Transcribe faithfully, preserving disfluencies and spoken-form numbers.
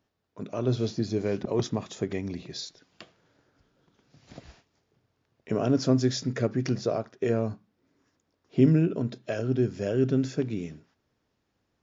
und alles, was diese Welt ausmacht, vergänglich ist. Im einundzwanzigsten Kapitel sagt er, Himmel und Erde werden vergehen,